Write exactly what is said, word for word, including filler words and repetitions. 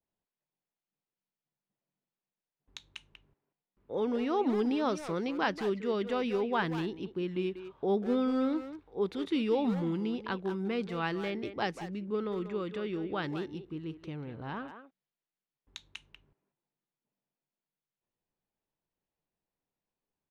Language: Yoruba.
Oòrùn yóò mú ní ọ̀sán nígbà tí ojú ọjọ́ yóò wà ní ìpele ogúnrún. Òtútù yóò mú ní aago mẹ́jọ alẹ́ nígbà tí gbígbóná ojú ọjọ́ yóò wà ní ìpele kẹrìnlá.